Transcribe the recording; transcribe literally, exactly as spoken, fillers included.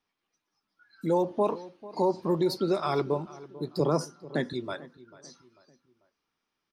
Lauper co-produced the album with Russ Titelman.